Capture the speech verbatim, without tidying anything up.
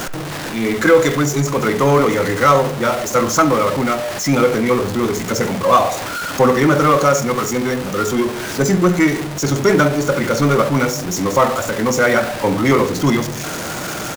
Eh, creo que pues es contradictorio y arriesgado ya estar usando la vacuna sin haber tenido los estudios de eficacia comprobados. Por lo que yo me atrevo acá, señor presidente, a través suyo, decir pues que se suspendan esta aplicación de vacunas de Sinopharm hasta que no se haya concluido los estudios,